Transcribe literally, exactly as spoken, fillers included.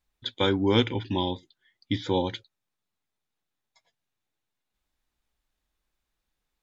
by word of mouth, he thought.